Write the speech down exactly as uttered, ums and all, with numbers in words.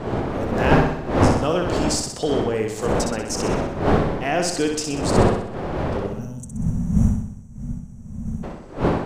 And that is another piece to pull away from tonight's game, as good teams do.